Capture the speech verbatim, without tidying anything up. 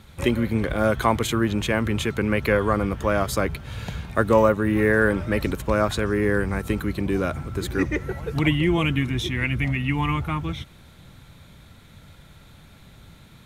I think we can uh, accomplish a region championship and make a run in the playoffs like our goal every year and make it to the playoffs every year, and I think we can do that with this group. What do you want to do this year? Anything that you want to accomplish?